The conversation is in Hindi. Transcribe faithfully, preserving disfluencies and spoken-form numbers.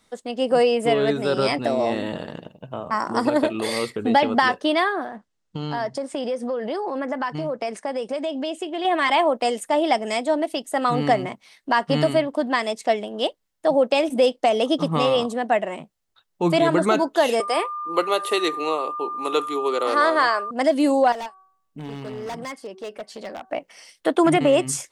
सोचने की कोई कोई जरूरत नहीं जरूरत है तो। नहीं है। हाँ वो मैं हाँ। कर लूंगा, उसका टेंशन बट मत ले। बाकी ना, अ, हम्म। चल सीरियस बोल रही हूँ, मतलब बाकी हम्म। होटल्स का देख ले। देख बेसिकली हमारा होटल्स का ही लगना है जो हमें फिक्स अमाउंट हम्म। करना है। बाकी तो हम्म। फिर खुद मैनेज कर लेंगे। तो होटल्स देख पहले कि कितने रेंज हाँ। में पड़ रहे हैं। फिर ओके हम बट मैं उसको बुक कर देते हैं। बट मैं अच्छा ही देखूंगा, हो- मतलब व्यू वगैरह वाला हाँ है ना। हाँ, मतलब व्यू वाला बिल्कुल हम्म। लगना चाहिए कि एक अच्छी जगह पे। तो तू मुझे भेज। हम्म।